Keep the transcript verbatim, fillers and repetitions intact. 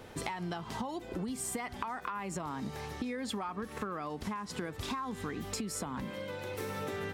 and the hope we set our eyes on. Here's Robert Furrow, pastor of Calvary, Tucson.